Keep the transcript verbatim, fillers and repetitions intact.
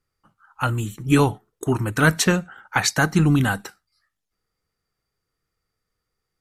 El millor curtmetratge ha estat il·luminat.